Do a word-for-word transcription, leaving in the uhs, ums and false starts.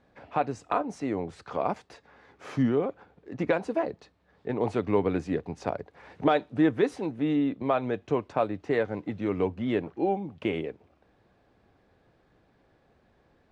hat es Anziehungskraft für die ganze Welt in unserer globalisierten Zeit. Ich meine, wir wissen, wie man mit totalitären Ideologien umgehen.